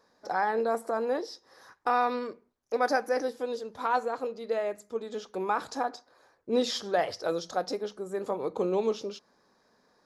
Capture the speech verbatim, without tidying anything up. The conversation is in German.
einen das dann nicht. Ähm, aber tatsächlich finde ich ein paar Sachen, die der jetzt politisch gemacht hat, nicht schlecht. Also strategisch gesehen vom ökonomischen